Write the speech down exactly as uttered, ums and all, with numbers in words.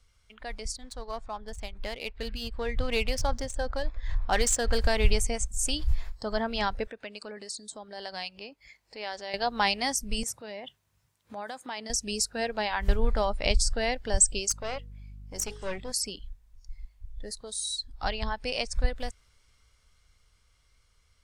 इनका डिस्टेंस होगा from the centre, it will be equal to radius of this circle, और इस circle का रेडियस है सी। तो अगर हम यहाँ पे परपेंडिकुलर डिस्टेंस फॉर्मूला लगाएंगे तो ये आ जाएगा minus B square mod of minus B square by under root of H square plus के स्क्वायर इज इक्वल टू सी। तो इसको, और यहाँ पे एच स्क्वायर प्लस